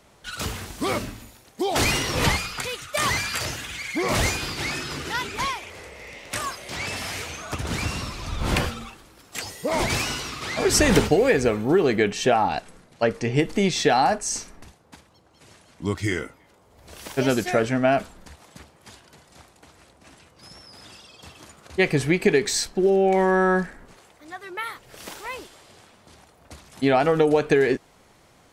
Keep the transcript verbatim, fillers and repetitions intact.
I would say the boy is a really good shot. Like, to hit these shots. Look here. There's another yes, treasure map. Yeah, because we could explore. Another map. Great. You know, I don't know what there is.